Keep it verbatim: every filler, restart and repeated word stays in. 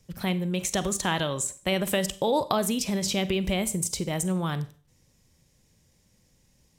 have claimed the mixed doubles titles. They are the first all-Aussie tennis champion pair since two thousand one.